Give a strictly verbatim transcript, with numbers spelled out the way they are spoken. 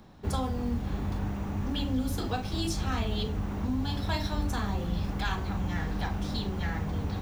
จนมินรู้สึกว่าพี่ชัยไม่ค่อยเข้าใจการทำงานกับทีมงานมิน